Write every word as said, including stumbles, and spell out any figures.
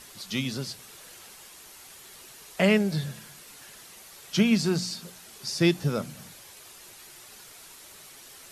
It's Jesus. And Jesus said to them,